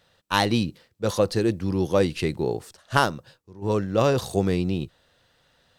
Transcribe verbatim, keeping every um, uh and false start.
علی به خاطر دروغایی که گفت هم روح الله خمینی